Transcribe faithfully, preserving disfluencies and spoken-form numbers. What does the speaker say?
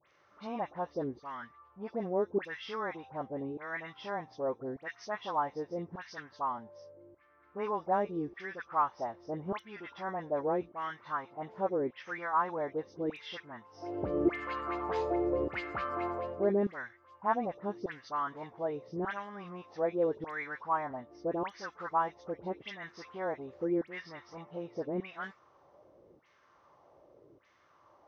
Pana Customs. You can work with a surety company or an insurance broker that specializes in customs bonds. They will guide you through the process and help you determine the right bond type and coverage for your eyewear display shipments. Remember, having a customs bond in place not only meets regulatory requirements but also provides protection and security for your business in case of any un-